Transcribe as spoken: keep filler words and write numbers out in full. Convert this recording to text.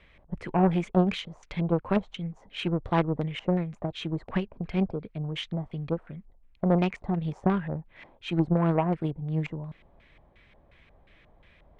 but to all his anxious, tender questions, she replied with an assurance that she was quite contented and wished nothing different. And the next time he saw her, she was more lively than usual.